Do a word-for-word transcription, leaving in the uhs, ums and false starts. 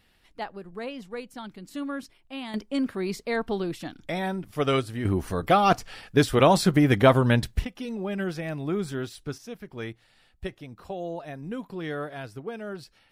That would raise rates on consumers and increase air pollution. And for those of you who forgot, this would also be the government picking winners and losers, specifically picking coal and nuclear as the winners